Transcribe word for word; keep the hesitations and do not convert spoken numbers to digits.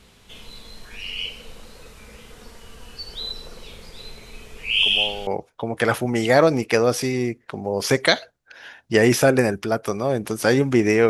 Como, como que la fumigaron y quedó así como seca y ahí sale en el plato, ¿no? Entonces hay un video